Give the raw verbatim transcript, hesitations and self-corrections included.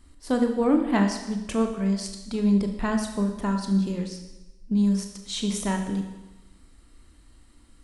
So the worm has retrogressed during the past four thousand years, mused she sadly.